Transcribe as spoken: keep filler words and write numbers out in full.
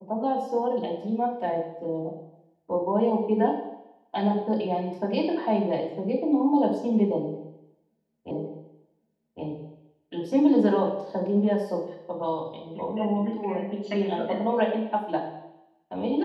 باطلّع الصور القديمة بتاعة بابايا وكده، أنا ات يعني اتفاجئت بحاجة، اتفاجئت إن هُم لابسين بِدَل. يعني يعني لابسين بليزرات خارجين بيها الصبح، فب يعني باقول لهم: "هو أنتم رايحين فين؟" أنا فاكراهم رايحين حفلة، فاهماني؟